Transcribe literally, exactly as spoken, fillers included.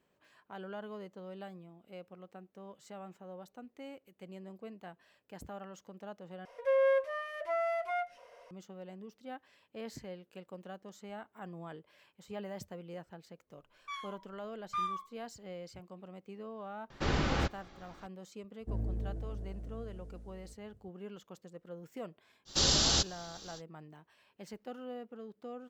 a lo largo de todo el año. Eh, por lo tanto, se ha avanzado bastante, teniendo en cuenta que hasta ahora los contratos eran... El compromiso de la industria es el que el contrato sea anual. Eso ya le da estabilidad al sector. Por otro lado, las industrias eh, se han comprometido a estar trabajando siempre con contratos dentro de lo que puede ser cubrir los costes de producción, la, la demanda. El sector eh, productor